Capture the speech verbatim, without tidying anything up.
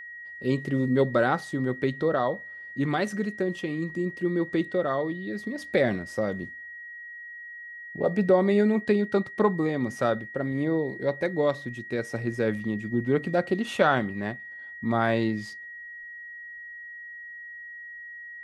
entre o meu braço e o meu peitoral, e mais gritante ainda entre o meu peitoral e as minhas pernas, sabe? O abdômen eu não tenho tanto problema, sabe? Pra mim eu, eu até gosto de ter essa reservinha de gordura que dá aquele charme, né? Mas